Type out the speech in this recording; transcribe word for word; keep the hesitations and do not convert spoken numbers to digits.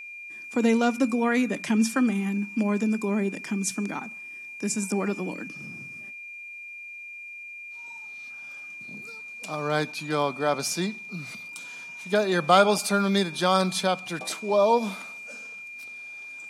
For they love the glory that comes from man more than the glory that comes from God. This is the word of the Lord. All right, you all grab a seat. If you got your Bibles, turn with me to John chapter twelve.